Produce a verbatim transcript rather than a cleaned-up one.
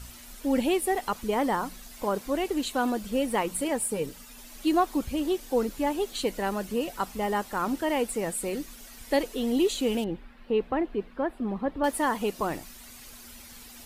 पुढे जर आपल्याला कॉर्पोरेट विश्वामध्ये जायचे असेल किंवा कुठेही कोणत्याही क्षेत्रामध्ये आपल्याला काम करायचे असेल तर इंग्लिश येणे हे पण तितकंच महत्त्वाचं आहे. पण